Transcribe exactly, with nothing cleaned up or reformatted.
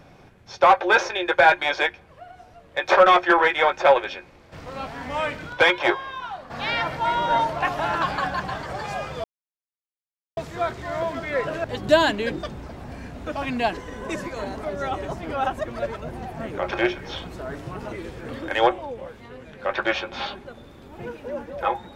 Stop listening to bad music and turn off your radio and television. Turn off your mic. Thank you. It's done, dude. Fucking done. Contributions? Anyone? Contributions? No?